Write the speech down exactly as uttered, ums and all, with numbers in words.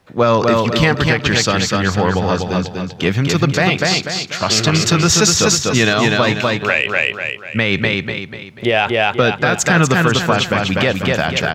Well, well, if you can't protect your son from your horrible husband, husband give him give to the banks. banks. Trust him to the system. You know, you know like, like right, right, right, right. Maybe, maybe, maybe. Yeah, yeah. But yeah. that's, that's kind of the first flashback we get from Thatcher.